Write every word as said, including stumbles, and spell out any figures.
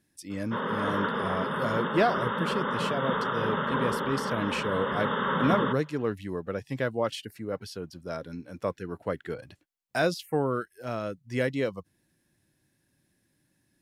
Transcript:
It's Ian, and uh, uh, yeah, I appreciate the shout out to the P B S Spacetime show. I, I'm not a regular viewer, but I think I've watched a few episodes of that and, and thought they were quite good. As for uh, the idea of a